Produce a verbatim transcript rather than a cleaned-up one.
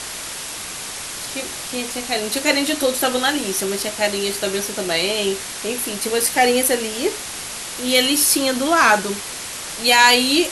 Que, que tinha carinha? Tinha carinha de todos, estavam na lista, mas tinha carinhas da Beyoncé também. Enfim, tinha umas carinhas ali. E eles tinham do lado. E aí